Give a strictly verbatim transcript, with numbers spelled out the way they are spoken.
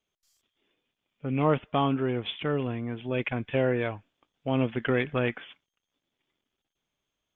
The north boundary of Stirling is Lake Ontario, one of the Great Lakes.